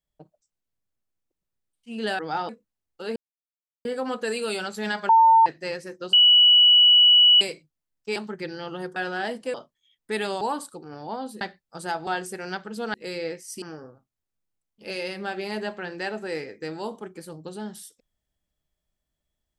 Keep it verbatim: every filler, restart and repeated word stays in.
Sí, la verdad. Es que como te digo, yo no soy una persona que te estos que, que porque no los he verdad es que pero vos como vos, o sea, vos al ser una persona eh, sí, eh, más bien es de aprender de, de vos porque son cosas